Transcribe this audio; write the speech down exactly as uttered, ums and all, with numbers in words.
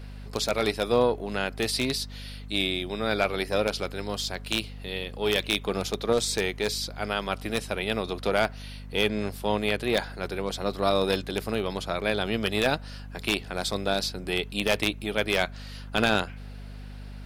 pues ha realizado una tesis, y una de las realizadoras la tenemos aquí, eh, hoy aquí con nosotros, eh, que es Ana Martínez Arellano, doctora en foniatría. La tenemos al otro lado del teléfono y vamos a darle la bienvenida aquí a las ondas de Irati y Ratia. Ana,